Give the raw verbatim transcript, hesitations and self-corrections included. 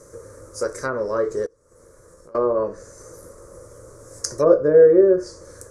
So I kind of like it. Um, but there it is.